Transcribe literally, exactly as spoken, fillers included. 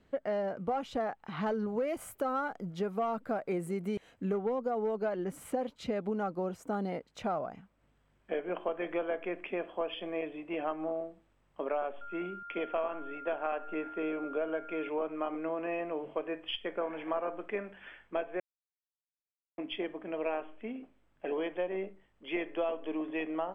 باشه هلوستا جواکا ازیدی لوگا وگا لسر چبونا گورستان چاوه اوی خود گلکت کیف خوشن ازیدی همو براستی کیف آن زیده هاتیتی ام گلک جوان ممنونن و خودت تشتکا و نجمارا بکن مدوی چه بکن براستی الوی داری جید دو دروزین ما